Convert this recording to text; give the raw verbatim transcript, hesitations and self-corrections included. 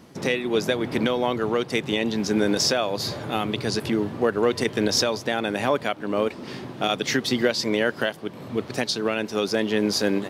was that we could no longer rotate the engines in the nacelles um, because if you were to rotate the nacelles down in the helicopter mode, uh, the troops egressing the aircraft would, would potentially run into those engines and,